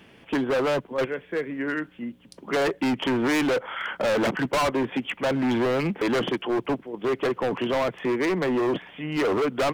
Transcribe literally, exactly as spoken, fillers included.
qu'ils avaient un projet sérieux qui, qui pourrait utiliser le, euh, la plupart des équipements de l'usine. Et là, c'est trop tôt pour dire quelles conclusions à tirer, mais il y a aussi, euh, dans